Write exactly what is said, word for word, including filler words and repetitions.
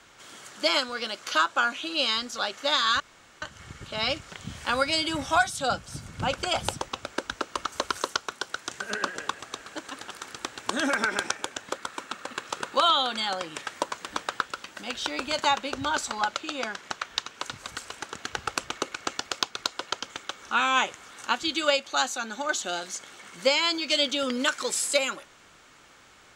Then we're going to cup our hands like that, okay? And we're going to do horse hooves, like this. Whoa, Nelly. Make sure you get that big muscle up here. All right, after you do A plus on the horse hooves, then you're going to do knuckle sandwich.